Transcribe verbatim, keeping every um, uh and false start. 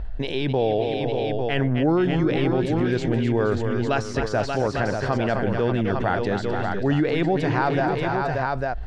able, and were you able to do this when you were less successful or kind of coming up and building your practice? Were you able to have that?